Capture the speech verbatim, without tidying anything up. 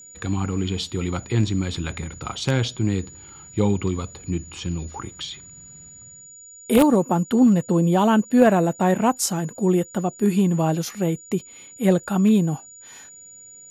jotka mahdollisesti olivat ensimmäisellä kertaa säästyneet, joutuivat nyt sen uhriksi. Euroopan tunnetuin jalan pyörällä tai ratsain kuljettava pyhiinvaellusreitti El Camino